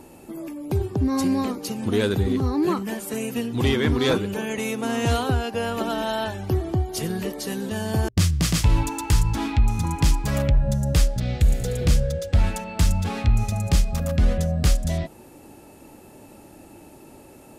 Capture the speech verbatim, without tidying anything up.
மாமா முடியாதுடே. மாமா முடியவே முடியாது.